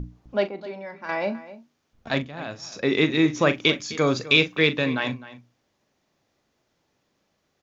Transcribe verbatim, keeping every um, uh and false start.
Like a junior high? I guess. It, it's like, it goes eighth grade, then ninth.